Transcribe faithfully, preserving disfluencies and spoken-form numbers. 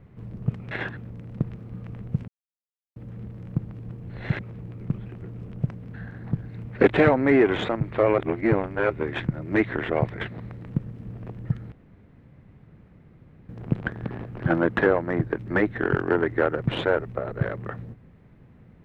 They tell me there's some fellow that'll get on the other in the Meeker's office. And they tell me that Meeker really got upset about Abler.